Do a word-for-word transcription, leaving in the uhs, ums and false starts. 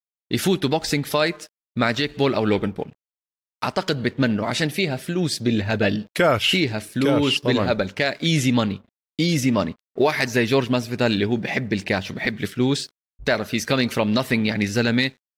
يفوتوا بوكسينج فايت مع جيك بول أو لوغان بول. أعتقد بتمنوا عشان فيها فلوس بالهبل، كاش فيها فلوس كاش بالهبل، كايزي ماني ايزي ماني. واحد زي جورج ماسفيدال اللي هو بحب الكاش وبحب الفلوس، تعرف he's coming from nothing، يعني الزلمة